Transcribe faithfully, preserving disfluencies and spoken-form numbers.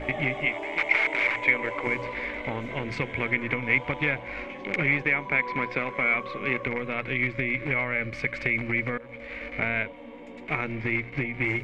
You, you, you two hundred quid on, on some plugin you don't need. But yeah, I use the Ampex myself. I absolutely adore that. I use the, the R M sixteen reverb uh, and the, the, the